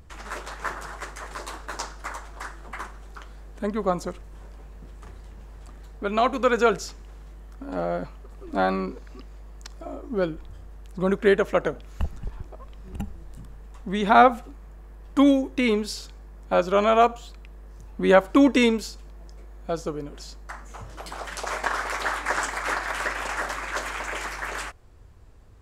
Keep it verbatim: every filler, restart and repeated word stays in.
Thank you, Khan sir. Well, now to the results. Uh, and uh, well, going to create a Flutter. We have two teams as runner-ups. We have two teams as the winners.